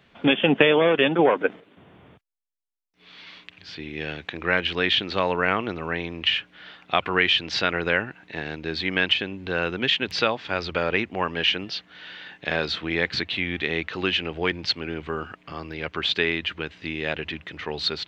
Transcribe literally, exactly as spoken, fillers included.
mission payload into orbit. See, uh, congratulations all around in the Range Operations Center there. And as you mentioned, uh, the mission itself has about eight more missions as we execute a collision avoidance maneuver on the upper stage with the attitude control system.